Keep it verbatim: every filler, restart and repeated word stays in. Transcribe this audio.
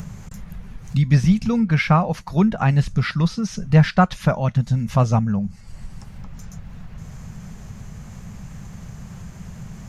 Die Besiedlung geschah aufgrund eines Beschlusses der Stadtverordnetenversammlung.